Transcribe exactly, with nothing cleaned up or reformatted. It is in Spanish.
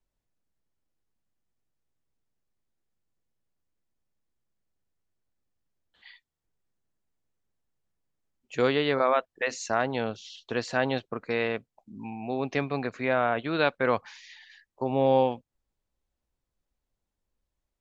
Yo ya llevaba tres años, tres años porque mm, hubo un tiempo en que fui a ayuda, pero como